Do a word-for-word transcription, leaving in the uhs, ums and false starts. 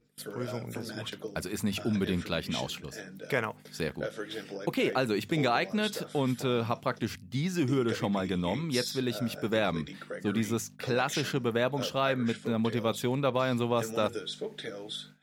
Prüfung untersucht. Also ist nicht unbedingt gleich ein Ausschluss. Genau. Sehr gut. Okay, also ich bin geeignet und äh, habe praktisch diese Hürde schon mal genommen. Jetzt will ich mich bewerben. So dieses klassische Bewerbungsschreiben mit einer Motivation dabei und sowas, da